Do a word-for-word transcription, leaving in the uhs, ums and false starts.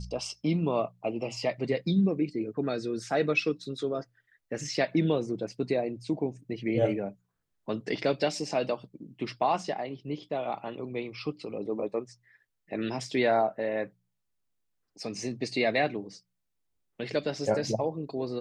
das immer, also das ja, wird ja immer wichtiger. Guck mal, so Cyberschutz und sowas, das ist ja immer so, das wird ja in Zukunft nicht weniger. Ja. Und ich glaube, das ist halt auch, du sparst ja eigentlich nicht daran an irgendwelchem Schutz oder so, weil sonst ähm, hast du ja, äh, sonst bist du ja wertlos. Und ich glaube, das ist ja, das ja. auch ein großes